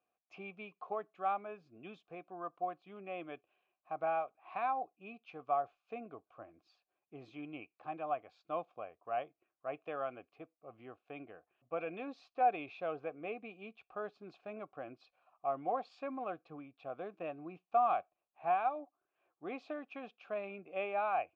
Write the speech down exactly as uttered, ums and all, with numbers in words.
T V court dramas, newspaper reports, you name it, about how each of our fingerprints is unique, kind of like a snowflake, right? Right there on the tip of your finger. But a new study shows that maybe each person's fingerprints are more similar to each other than we thought. How? Researchers trained A I